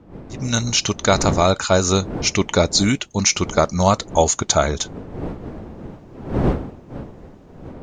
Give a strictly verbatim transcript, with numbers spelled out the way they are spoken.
Ebenen Stuttgarter Wahlkreise Stuttgart-Süd und Stuttgart-Nord aufgeteilt.